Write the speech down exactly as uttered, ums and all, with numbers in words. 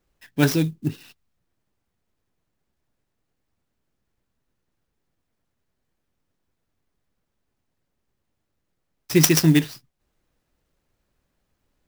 Pues eh, sí, sí, es un virus.